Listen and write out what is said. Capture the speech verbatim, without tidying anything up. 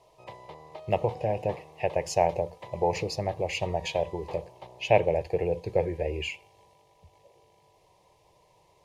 Napok teltek, hetek szálltak, a borsószemek lassan megsárgultak, sárga lett körülöttük a hüvely is.